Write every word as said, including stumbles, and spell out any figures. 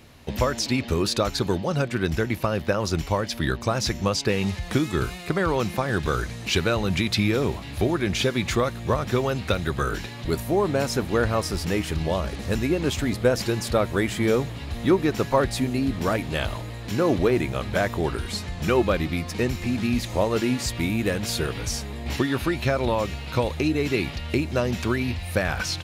Parts Depot stocks over one hundred thirty-five thousand parts for your classic Mustang, Cougar, Camaro and Firebird, Chevelle and G T O, Ford and Chevy truck, Bronco and Thunderbird. With four massive warehouses nationwide and the industry's best in-stock ratio, you'll get the parts you need right now. No waiting on back orders. Nobody beats N P D's quality, speed, and service. For your free catalog, call eight eight eight, eight nine three, FAST.